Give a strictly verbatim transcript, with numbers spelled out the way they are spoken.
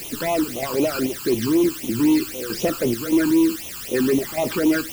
قال هؤلاء المحتجين بشكل زمني لمحاكمة